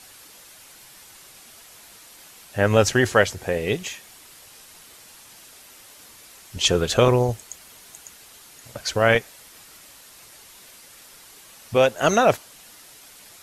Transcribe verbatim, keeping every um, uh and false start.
And let's refresh the page and show the total. Looks right. But I'm not a